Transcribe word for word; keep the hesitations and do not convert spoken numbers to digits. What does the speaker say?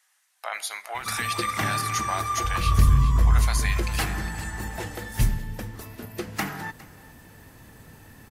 Beim symbolträchtigen ersten Spatenstich wurde versehentlich